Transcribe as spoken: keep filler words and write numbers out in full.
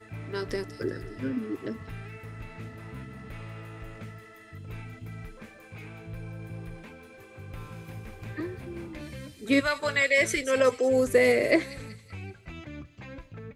No tengo la menor. Yo iba a poner ese y no lo puse.